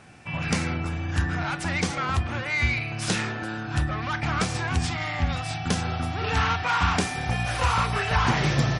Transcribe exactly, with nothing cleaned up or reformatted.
I take my place, my constant tears, never for me life.